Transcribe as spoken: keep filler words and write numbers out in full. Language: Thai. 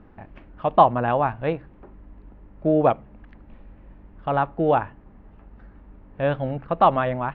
เขาตอบมาแล้วว่าเฮ้ยกูแบบเขารับกูอ่ะเออของเขาตอบมายังวะ